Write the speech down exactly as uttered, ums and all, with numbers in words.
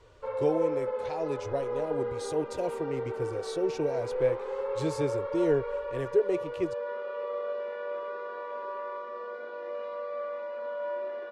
going to college right now would be so tough for me because that social aspect just isn't there. And if they're making kids